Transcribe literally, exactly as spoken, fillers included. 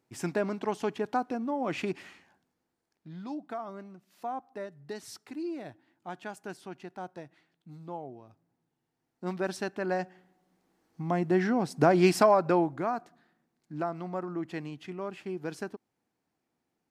Suntem într-o societate nouă și Luca în Fapte descrie această societate nouă în versetele mai de jos. Da? Ei s-au adăugat la numărul ucenicilor și versetul